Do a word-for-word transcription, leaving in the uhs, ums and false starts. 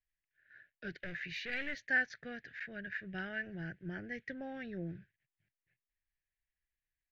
It offisjele startskot foar de ferbouwing waard moandeitemôre jûn.